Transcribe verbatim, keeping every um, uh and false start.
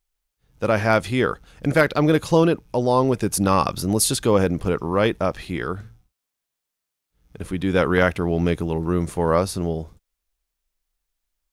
that I have here. In fact, I'm going to clone it along with its knobs, and let's just go ahead and put it right up here. And if we do that, Reactor will make a little room for us, and we'll